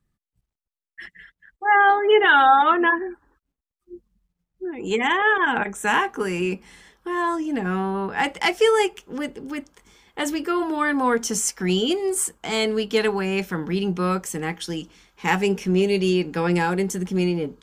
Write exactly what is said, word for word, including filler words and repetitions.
Well, you know, not, yeah, exactly. Well, you know, I I feel like with with as we go more and more to screens and we get away from reading books and actually having community and going out into the community and